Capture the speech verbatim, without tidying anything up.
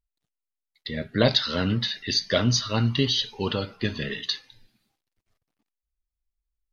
Der Blattrand ist ganzrandig oder gewellt.